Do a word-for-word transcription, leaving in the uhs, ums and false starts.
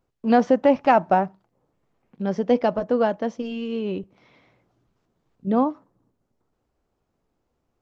No se te escapa, no se te escapa tu gata así, ¿no?